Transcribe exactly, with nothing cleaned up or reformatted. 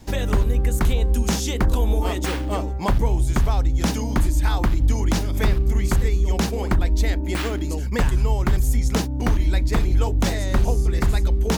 Pero niggas can't do shit como uh, ellos. Uh, my bros is rowdy, your dudes is howdy doody. Fam three stay on point like champion hoodies. Making all M Cs look booty like Jenny Lopez. Hopeless like a poor